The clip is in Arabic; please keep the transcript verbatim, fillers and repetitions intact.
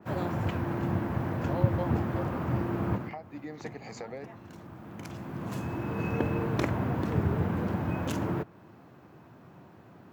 خلاص. اه والله. حد يجي يمسك الحسابات.